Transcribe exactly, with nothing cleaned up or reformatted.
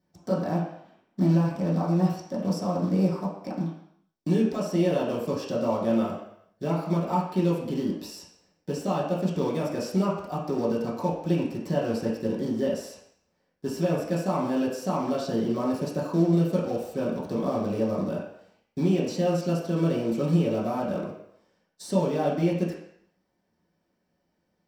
min läkare dagen efter. Då sa de, det är chocken. Nu passerar de första dagarna. Rakhmat Akilov grips. Besaita förstår ganska snabbt att dådet har koppling till terrorsekten I S. Det svenska samhället samlar sig i manifestationer för offren och de överlevande. Medkänsla strömmar in från hela världen. Sorgearbetet